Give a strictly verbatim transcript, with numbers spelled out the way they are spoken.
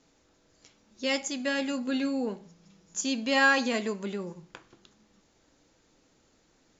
Я тебя люблю тебя я люблю